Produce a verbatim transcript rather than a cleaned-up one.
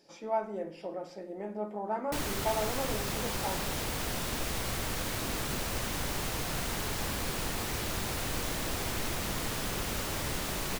informació adient sobre el seguiment del programa en cada una de les seves fases.